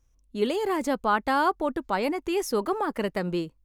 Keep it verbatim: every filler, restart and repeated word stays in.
இளையராஜா பாட்டா போட்டு பயணத்தையே சுகமாக்குற தம்பி.